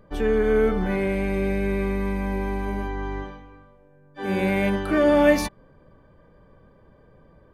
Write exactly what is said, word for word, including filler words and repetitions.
to me. In Christ